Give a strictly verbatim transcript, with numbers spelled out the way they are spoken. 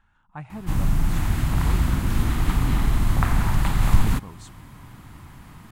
I headed up the street.